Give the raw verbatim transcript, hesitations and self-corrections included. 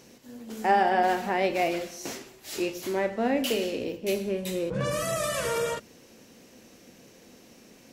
Uh, hi guys, it's my birthday. Hey hey hey.